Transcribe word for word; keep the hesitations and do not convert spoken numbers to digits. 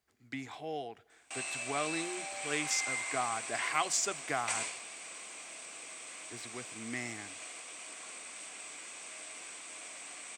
Behold, the dwelling place of God, the house of God, is with man.